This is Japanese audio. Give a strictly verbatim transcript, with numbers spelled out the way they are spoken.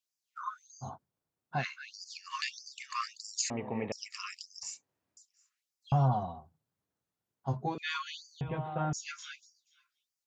あ、はい。見込みで。ああ、箱根お客さん